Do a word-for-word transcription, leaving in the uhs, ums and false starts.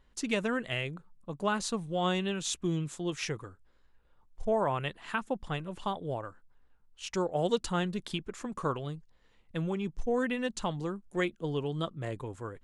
Together an egg, a glass of wine, and a spoonful of sugar. Pour on it half a pint of hot water. Stir all the time to keep it from curdling, and when you pour it in a tumbler, grate a little nutmeg over it.